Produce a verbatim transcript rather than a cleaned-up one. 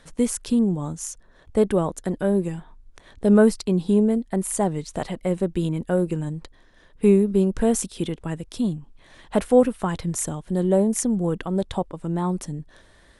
this king was, there dwelt an ogre, the most inhuman and savage that had ever been in Ogreland, who, being persecuted by the king, had fortified himself in a lonesome wood on the top of a mountain,